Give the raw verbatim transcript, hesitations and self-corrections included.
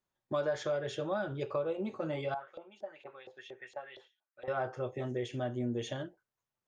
مادر شوهر شما هم یه کارایی میکنه یا حرفایی میزنه که باعث بشه پسرش و یا اطرافیان بهش مدیون بشن؟